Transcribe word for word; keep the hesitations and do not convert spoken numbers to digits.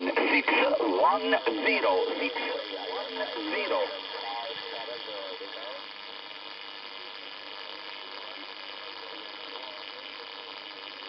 six one zero six zero.